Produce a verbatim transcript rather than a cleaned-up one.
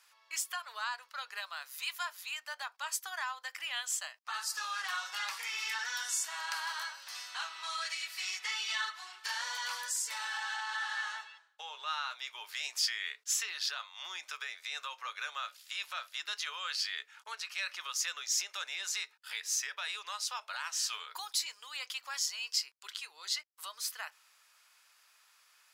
Está no ar o programa Viva a Vida da Pastoral da Criança. Pastoral da Criança, amor e vida em abundância. Olá, amigo ouvinte. Seja muito bem-vindo ao programa Viva a Vida de hoje. Onde quer que você nos sintonize, receba aí o nosso abraço. Continue aqui com a gente, porque hoje vamos tratar...